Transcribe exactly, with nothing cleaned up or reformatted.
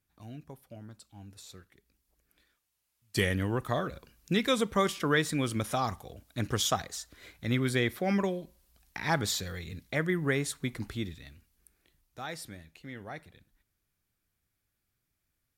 own performance on the circuit. Daniel Ricciardo. Nico's approach to racing was methodical and precise, and he was a formidable adversary in every race we competed in. The Iceman, Kimi Räikkönen.